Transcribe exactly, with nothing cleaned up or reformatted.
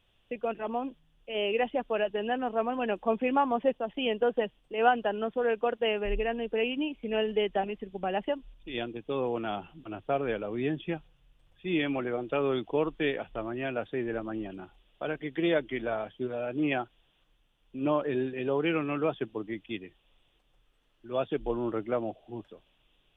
Estoy con Ramón. Eh, gracias por atendernos, Ramón. Bueno, confirmamos esto así, entonces levantan no solo el corte de Belgrano y Pellegrini, sino el de también Circunvalación. Sí, ante todo, buenas, buenas tardes a la audiencia. Sí, hemos levantado el corte hasta mañana a las seis de la mañana, para que crea que la ciudadanía, no, el, el obrero no lo hace porque quiere, lo hace por un reclamo justo.